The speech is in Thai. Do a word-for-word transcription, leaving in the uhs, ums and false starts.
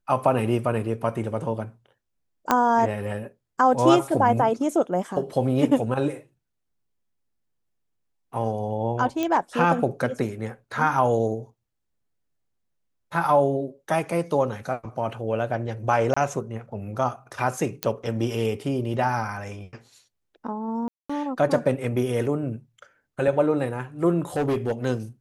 เอาปอไหนดีปอไหนดีปอตรีหรือปอโทกันเอ่อเดี๋ยวเดี๋ยวเอาเพราะที่ว่าผมสบายใจที่สุดเลยค่ะผมผมอย่างนี้ผมนั่นเลยอ๋อเอาที่แบบคิดถ้าว่าตัวเอปกงที่สุดติเนี่ยถ้าเอาถ้าเอาใกล้ใกล้ตัวหน่อยก็ปอโทแล้วกันอย่างใบล่าสุดเนี่ยผมก็คลาสสิกจบ เอ็ม บี เอ ที่นิด้าอะไรอย่างเงี้ยอ๋อก็จะเป็น ค่ะ เอ็ม บี เอ รุ่นเขาเรียกว่ารุ่นอะไรนะรุ่นโควิดบวกหนึ่ง